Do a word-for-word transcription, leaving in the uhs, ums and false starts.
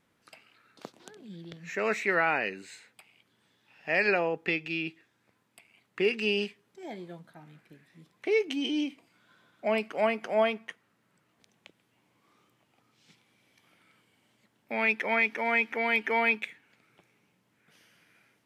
I'm eating. Show us your eyes. Hello, Piggy. Piggy. Daddy, don't call me Piggy. Piggy. Oink, oink, oink. Oink, oink, oink, oink, oink.